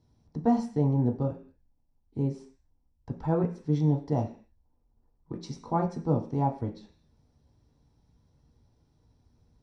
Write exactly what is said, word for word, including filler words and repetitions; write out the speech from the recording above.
The best thing in the book is the poet's vision of death, which is quite above the average.